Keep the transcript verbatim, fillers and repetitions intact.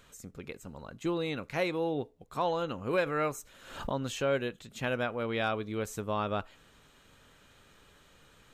simply get someone like Julian or Cable or Colin or whoever else on the show to, to chat about where we are with U S Survivor.